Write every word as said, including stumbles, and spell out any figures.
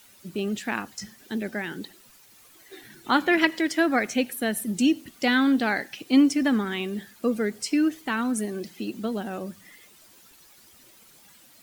being trapped underground. Author Hector Tobar takes us deep down dark into the mine, over two thousand feet below,